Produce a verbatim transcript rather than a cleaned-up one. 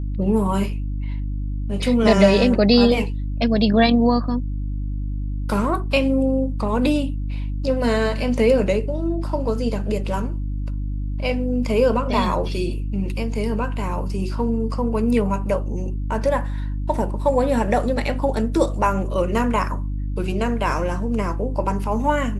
Đúng rồi, nói chung Đợt đấy là em có quá đi đẹp. em có đi Grand World không? Có, em có đi, nhưng mà em thấy ở đấy cũng không có gì đặc biệt lắm. Em thấy ở Bắc Thế à? Đảo thì ừ, em thấy ở Bắc Đảo thì không không có nhiều hoạt động, à, tức là không phải cũng không có nhiều hoạt động, nhưng mà em không ấn tượng bằng ở Nam đảo, bởi vì Nam đảo là hôm nào cũng có bắn pháo hoa.